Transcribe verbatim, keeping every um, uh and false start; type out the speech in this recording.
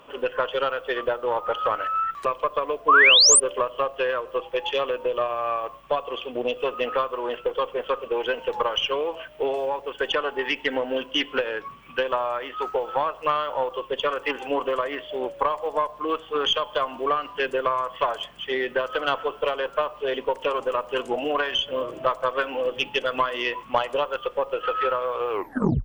descarcerarea celei de-a doua persoane. La fața locului au fost deplasate autospeciale de la patru subunități din cadrul Inspectoratului Administrativ de Urgențe Brașov, o autospecială de victimă multiple de la I S U Covasna, o autospecială Tilsmur de la I S U Prahova, plus șapte ambulanțe de la Saj. Și de asemenea a fost prealertat elicopterul de la Târgu Mureș, dacă avem victime mai, mai grave să poată să fie